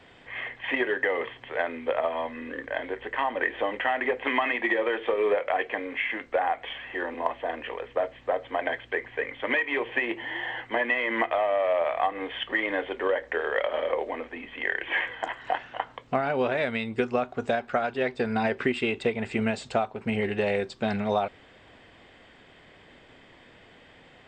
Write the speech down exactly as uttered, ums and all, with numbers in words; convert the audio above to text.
theater ghosts, and um, and it's a comedy. So I'm trying to get some money together so that I can shoot that here in Los Angeles. That's that's my next big thing. So maybe you'll see my name uh, on the screen as a director uh, one of these years. All right. Well, hey, I mean, good luck with that project, and I appreciate you taking a few minutes to talk with me here today. It's been a lot of